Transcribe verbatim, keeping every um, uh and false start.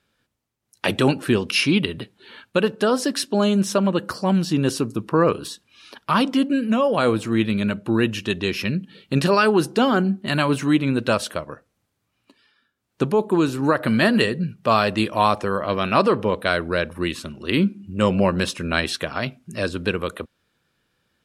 I don't feel cheated, but it does explain some of the clumsiness of the prose. I didn't know I was reading an abridged edition until I was done and I was reading the dust cover. The book was recommended by the author of another book I read recently, No More Mister Nice Guy, as a bit of a